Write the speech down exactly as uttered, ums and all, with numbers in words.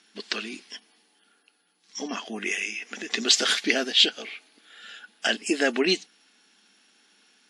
بالطريق. مو معقول يا هي، ما أنت مستخفي هذا الشهر. قال إذا بريد